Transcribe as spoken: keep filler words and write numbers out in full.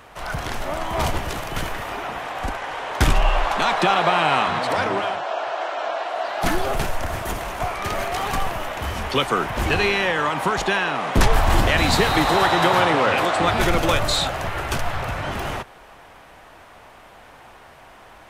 Knocked out of bounds. Right around. Clifford to the air on first down. And he's hit before he can go anywhere. It looks like they're going to blitz.